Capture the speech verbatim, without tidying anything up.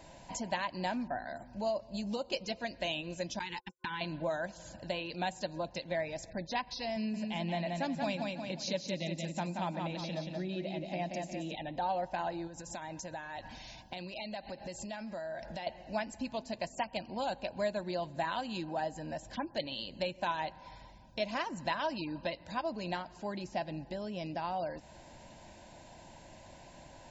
to that number? Well, you look at different things and try to assign worth. They must have looked at various projections, and, and then at some, some point, point it shifted into some combination of greed and fantasy, and a dollar value was assigned to that. And we end up with this number that once people took a second look at where the real value was in this company, they thought, it has value, but probably not forty-seven billion dollars.